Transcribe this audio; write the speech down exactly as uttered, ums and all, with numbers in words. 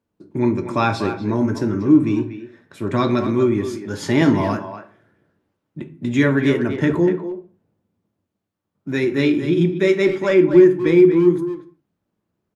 one of the classic moments in the movie, 'cause we're talking about the movie, is The Sandlot. D did you ever get in a pickle? They they he they they played with Babe Ruth